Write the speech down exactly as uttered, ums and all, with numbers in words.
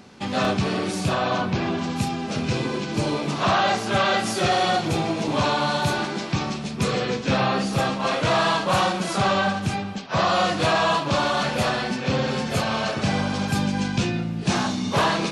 Kita bersama mendukung hasrat semua, berjasa pada bangsa, agama dan negara. Lambang